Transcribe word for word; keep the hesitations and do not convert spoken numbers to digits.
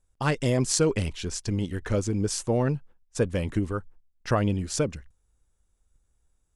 "I am so anxious to meet your cousin, Miss Thorne," said Vancouver, trying a new subject.